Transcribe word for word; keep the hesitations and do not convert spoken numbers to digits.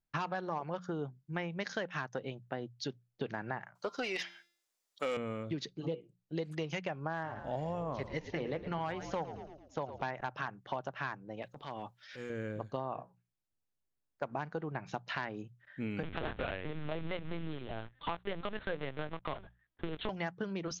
ภาพแวดล้อมก็คือไม่ไม่เคยพาตัวเองไปจุดจุดนั้นน่ะก็คือเอออยู่เรียนเรียนเรียนแค่แกมมาเขียนเอเซเล็กน้อยส่งส่งไปอ่ะผ่านพอจะผ่านอะไรเงี้ยก็พอเออแล้วก็กลับบ้านก็ดูหนังซับไทยเป็นอะไรไม่ไม่ไม่มีอ่ะคอร์สเรียนก็ไม่เคยเรียนด้วยเมื่อก่อนคือช่วงเนี้ยเพิ่งมีรู้